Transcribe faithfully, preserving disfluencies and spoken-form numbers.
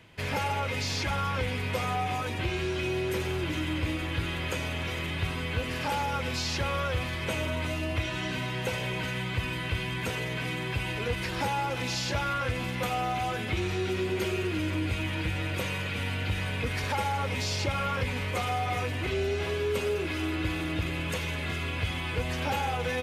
Shine.